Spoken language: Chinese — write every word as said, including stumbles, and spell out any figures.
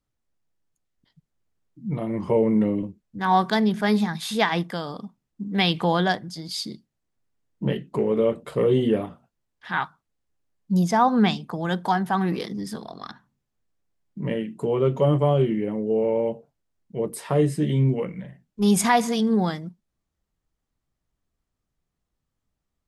然后呢，那我跟你分享下一个美国冷知识。美国的可以啊，好，你知道美国的官方语言是什么吗？美国的官方语言我我猜是英文呢。你猜是英文？